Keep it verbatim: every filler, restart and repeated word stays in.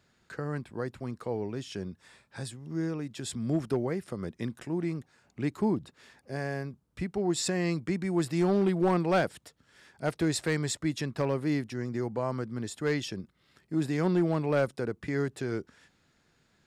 current right-wing coalition has really just moved away from it, including Likud. And people were saying Bibi was the only one left after his famous speech in Tel Aviv during the Obama administration. He was the only one left that appeared to